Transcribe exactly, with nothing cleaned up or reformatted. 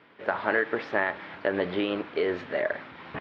it's one hundred percent, then the gene is there.